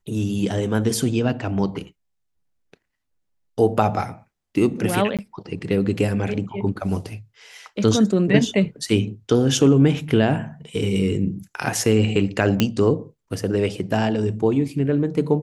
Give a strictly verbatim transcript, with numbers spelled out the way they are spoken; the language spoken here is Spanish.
y además de eso lleva camote o papa. Yo prefiero Wow, es, camote, creo que queda más es, rico es- con camote. es Entonces, todo eso, contundente. sí, todo eso lo mezcla, eh, haces el caldito, puede ser de vegetal o de pollo, y generalmente compro